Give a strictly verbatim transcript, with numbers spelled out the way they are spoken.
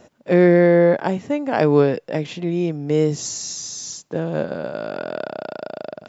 Er, I think I would actually miss the